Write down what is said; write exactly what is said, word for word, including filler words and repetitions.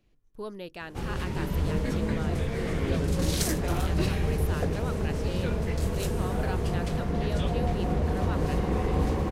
ผู้อำนวยการท่าอากาศยานเชียงใหม่ยังคงสัญญาณการบริษัทระหว่างประเทศเตรียมพร้อมรับนักท่องเที่ยวเที่ยวบินระหว่างประเทศ